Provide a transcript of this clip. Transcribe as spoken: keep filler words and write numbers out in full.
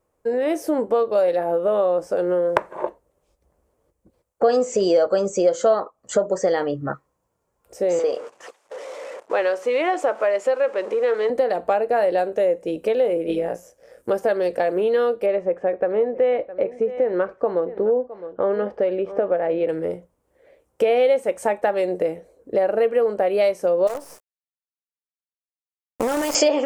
Es un poco de las dos, ¿o no? Coincido, coincido. Yo, yo puse la misma. Sí. Sí. Bueno, si vieras aparecer repentinamente a la parca delante de ti, ¿qué le dirías? Muéstrame el camino, ¿qué eres exactamente? ¿Existen más como tú? Aún no estoy listo para irme. ¿Qué eres exactamente? Le repreguntaría eso, ¿vos? No me llega.